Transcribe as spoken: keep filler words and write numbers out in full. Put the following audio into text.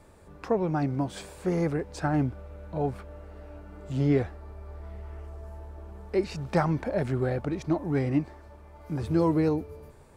Probably my most favourite time of year. It's damp everywhere, but it's not raining, and there's no real